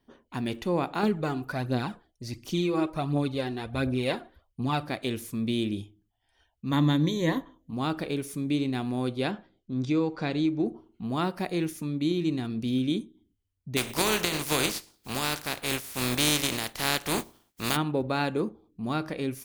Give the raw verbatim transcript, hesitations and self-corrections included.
ametoa album kadhaa zikiwa pamoja na Bagea mwaka elfu mbili, Mama Mia mwaka elfu mbili na moja, Njoo Karibu mwaka elfu mbili na mbili, The Golden Voice mwaka elfu mbili na tatu, Mambo Bado mwaka elfu